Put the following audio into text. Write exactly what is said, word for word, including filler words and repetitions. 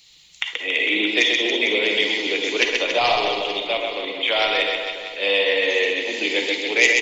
eh, il testo unico degli istituti di sicurezza dall'autorità provinciale eh, di pubblica sicurezza